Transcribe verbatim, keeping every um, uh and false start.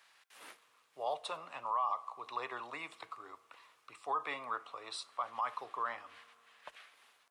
Walton and Rock would later leave the group before being replaced by Michael Graham.